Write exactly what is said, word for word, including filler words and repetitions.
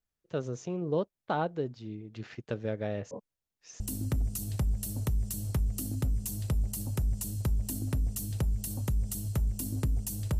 fitas assim, lotada de, de fita V H S.